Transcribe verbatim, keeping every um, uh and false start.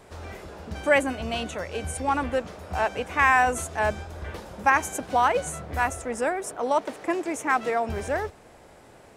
present in nature. It's one of the, uh, it has uh, vast supplies, vast reserves. A lot of countries have their own reserve.